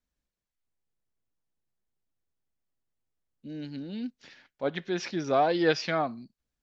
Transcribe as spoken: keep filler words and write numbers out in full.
Uhum. Pode pesquisar e assim, ó,